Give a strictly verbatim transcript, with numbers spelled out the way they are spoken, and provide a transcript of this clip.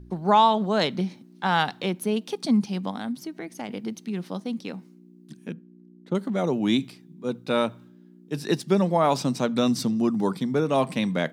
raw wood. Uh, it's a kitchen table, and I'm super excited. It's beautiful. Thank you. It took about a week, but uh, it's it's been a while since I've done some woodworking, but it all came back